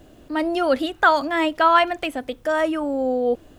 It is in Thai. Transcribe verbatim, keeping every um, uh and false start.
มันอยู่ที่โต๊ะไงก้อยมันติดสติกเกอร์อยู่